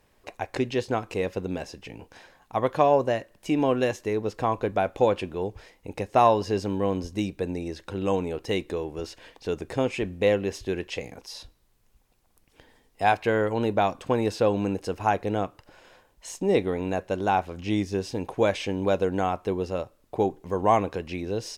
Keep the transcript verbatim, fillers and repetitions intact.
I could just not care for the messaging. I recall that Timor-Leste was conquered by Portugal, and Catholicism runs deep in these colonial takeovers, so the country barely stood a chance. After only about twenty or so minutes of hiking up, sniggering at the life of Jesus and questioning whether or not there was a, quote, Veronica Jesus,